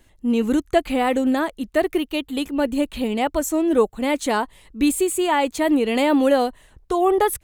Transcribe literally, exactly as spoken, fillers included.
निवृत्त खेळाडूंना इतर क्रिकेट लीगमध्ये खेळण्यापासून रोखण्याच्या बी.सी.सी.आय.च्या निर्णयामुळं तोंडच